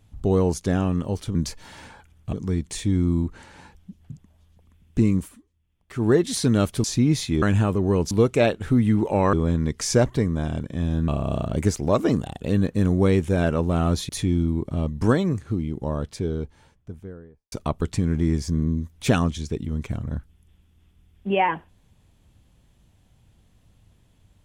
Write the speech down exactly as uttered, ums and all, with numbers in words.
boils down ultimately to being courageous enough to seize you and how the world look at who you are and accepting that and uh, I guess loving that in in a way that allows you to uh, bring who you are to the various opportunities and challenges that you encounter. Yeah.